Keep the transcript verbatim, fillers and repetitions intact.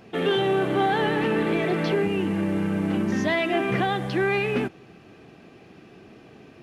Bluebird in a tree sang a country.